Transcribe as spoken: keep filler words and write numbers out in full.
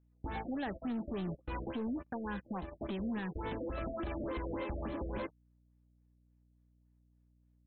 cũng là chương trình Chúng ta học tiếng Nga.